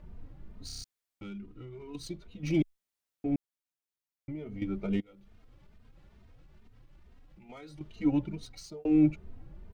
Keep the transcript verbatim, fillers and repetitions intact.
Velho, eu, eu sinto que dinheiro na minha vida, tá ligado? Mais do que outros que são, tipo,